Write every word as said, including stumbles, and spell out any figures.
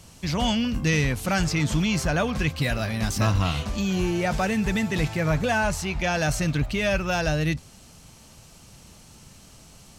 Jean de Francia Insumisa, la ultra izquierda viene a ser. Ajá. Y aparentemente la izquierda clásica, la centro izquierda, la derecha